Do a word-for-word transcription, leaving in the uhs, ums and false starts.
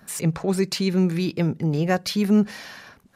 im Positiven wie im Negativen.